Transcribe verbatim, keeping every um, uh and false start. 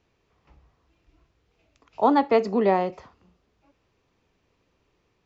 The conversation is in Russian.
он опять гуляет